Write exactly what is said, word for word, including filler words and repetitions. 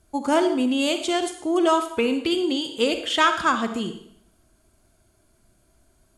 Mughal miniature school of પેઇન્ટિંગની એક શાખા હતી.